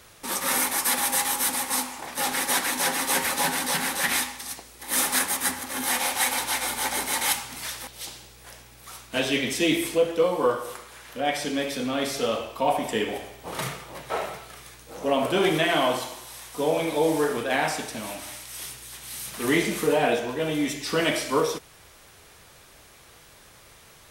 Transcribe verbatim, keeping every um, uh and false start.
As you can see, flipped over, it actually makes a nice uh, coffee table. What I'm doing now is going over it with acetone. The reason for that is we're going to use Trinix Versa.